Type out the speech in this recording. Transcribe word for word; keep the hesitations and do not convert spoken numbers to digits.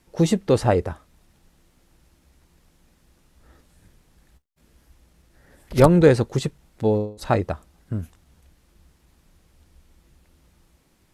구십 도 사이다. 영 도에서 구십 도 사이다. 음.